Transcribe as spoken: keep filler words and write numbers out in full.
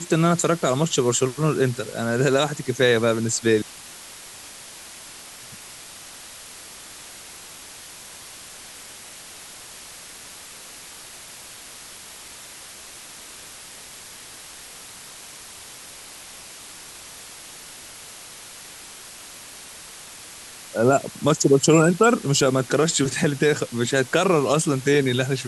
ان انا اتفرجت على ماتش برشلونه والانتر، انا ده لوحدي كفايه بقى بالنسبه لي. لا، ماتش برشلونه والانتر مش ما تكررش بتحل تاني، مش هيتكرر اصلا تاني اللي احنا